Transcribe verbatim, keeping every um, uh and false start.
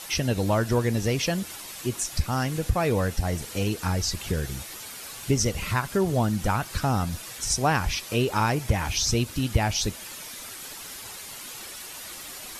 at a large organization, it's time to prioritize A I security. Visit hackerone.com slash AI dash safety dash security.